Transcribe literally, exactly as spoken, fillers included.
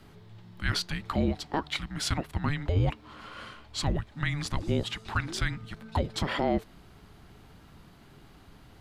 the S D cards actually missing off the main board. So it means that whilst you're printing, you've got to have